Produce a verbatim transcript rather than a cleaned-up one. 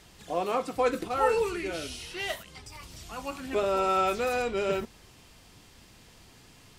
Oh, now I have to fight the pirates Holy again. shit! I wasn't here.